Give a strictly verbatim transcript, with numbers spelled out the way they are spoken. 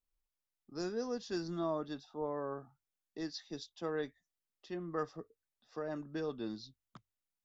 The village is noted for its historic timber-framed buildings.